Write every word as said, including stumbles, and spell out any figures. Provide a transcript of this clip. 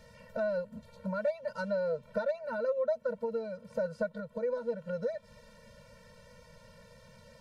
மழை அந்த கரையின் அளவோட தற்போது சற்று குறைவாக இருக்கிறது.